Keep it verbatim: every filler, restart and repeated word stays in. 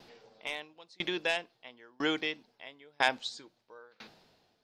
And once you do that, and you're rooted, and you have super